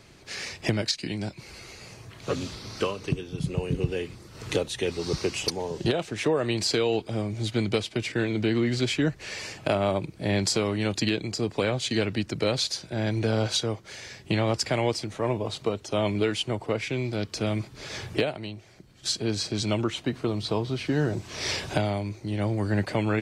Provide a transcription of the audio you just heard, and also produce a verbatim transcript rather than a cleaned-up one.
him executing that. How daunting is this knowing who they got scheduled to pitch tomorrow? Yeah, for sure. I mean, Sale um, has been the best pitcher in the big leagues this year. Um, and so, you know, to get into the playoffs, you got to beat the best. And uh, so, you know, that's kind of what's in front of us. But um, there's no question that, um, yeah, I mean, his, his numbers speak for themselves this year. And, um, you know, we're going to come ready.